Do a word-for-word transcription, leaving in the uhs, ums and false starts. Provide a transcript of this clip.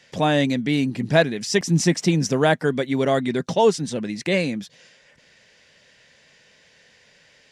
playing and being competitive. Six and sixteen is the record, but you would argue they're close in some of these games.